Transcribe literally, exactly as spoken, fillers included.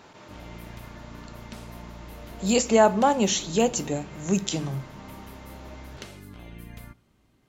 если обманешь я тебя выкину